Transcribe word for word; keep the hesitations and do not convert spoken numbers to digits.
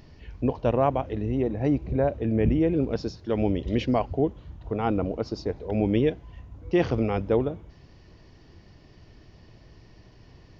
النقطة الرابعة اللي هي الهيكلة المالية للمؤسسات العمومية. مش معقول يكون عندنا مؤسسات عمومية تاخذ من الدولة